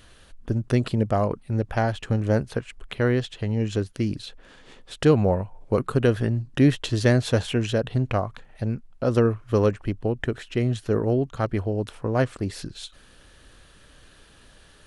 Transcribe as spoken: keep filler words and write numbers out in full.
been thinking about in the past to invent such precarious tenures as these. Still more, what could have induced his ancestors at Hintock and other village people to exchange their old copyholds for life leases?